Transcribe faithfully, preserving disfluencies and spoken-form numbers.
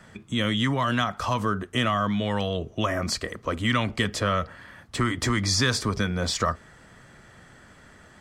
you know, you are not covered in our moral landscape. Like, you don't get to to to exist within this structure.